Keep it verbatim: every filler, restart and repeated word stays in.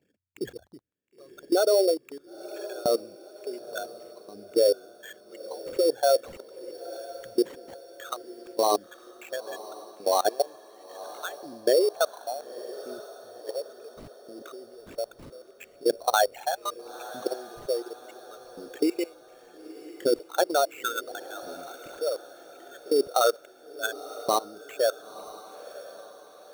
Not only do we have feedback from Dave, we also have this coming from Kevin Lyle. I may have already said in previous episodes. If I haven't, I'm going to say that I'm repeating, because I'm not sure if I have or not. So, here's our feedback from Kevin.